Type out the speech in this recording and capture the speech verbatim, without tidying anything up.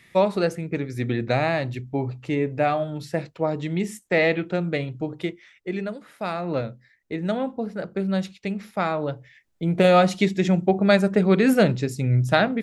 Gosto dessa imprevisibilidade porque dá um certo ar de mistério também, porque ele não fala, ele não é um perso- personagem que tem fala. Então eu acho que isso deixa um pouco mais aterrorizante, assim, sabe?